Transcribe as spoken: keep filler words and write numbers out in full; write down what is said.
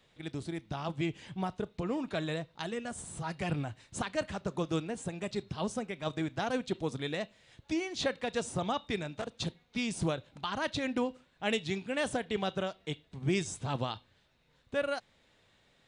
दुसरी दहावी मात्र पळून काढलेल्या आलेला सागरना सागर खातं गोदवून संघाची धावसंख्या गावदेवी धारावीची पोहोचलेली आहे. तीन षटकाच्या समाप्तीनंतर छत्तीस वर बारा चेंडू आणि जिंकण्यासाठी मात्र एकवीस धावा. तर